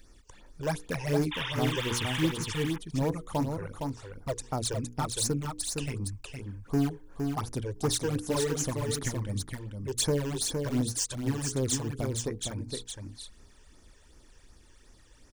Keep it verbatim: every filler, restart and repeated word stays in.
left the Hague neither as a fugitive nor a conqueror, but as an absolute king, who, after a distant voyage from his kingdom, returns amidst universal benedictions.